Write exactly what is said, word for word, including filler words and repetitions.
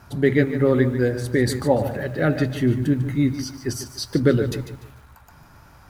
began rolling the spacecraft at altitude to increase its stability.